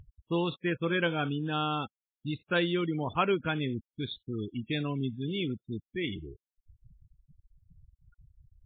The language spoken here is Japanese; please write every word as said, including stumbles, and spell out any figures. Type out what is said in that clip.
そうしてそれらがみんな、実際よりもはるかに美しく池の水に映っている。